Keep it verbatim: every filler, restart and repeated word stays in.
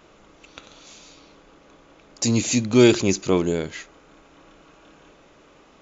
ты нифига их не исправляешь